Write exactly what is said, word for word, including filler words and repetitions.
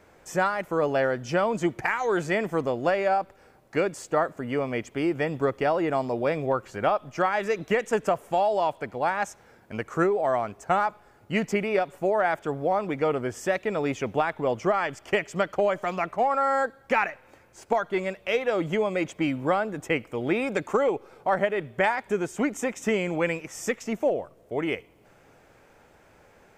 Side for Alara Jones, who powers in for the layup. Good start for U M H B. Then Brooke Elliott on the wing works it up, drives it, gets it to fall off the glass, and the Crew are on top. U T D up four after one. We go to the second. Alicia Blackwell drives, kicks McCoy from the corner. Got it. Sparking an eight oh U M H B run to take the lead. The Crew are headed back to the Sweet sixteen, winning sixty-four forty-eight.